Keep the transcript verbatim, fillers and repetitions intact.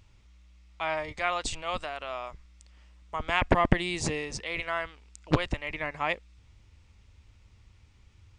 I gotta let you know that uh, my map properties is eighty-nine width and eighty-nine height.